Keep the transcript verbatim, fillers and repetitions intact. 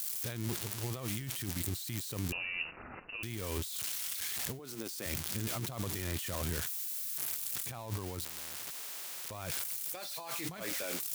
then without YouTube, you can see some videos. It wasn't the same. I'm talking about the N H L here. Caliber wasn't there. But that's hockey fight then.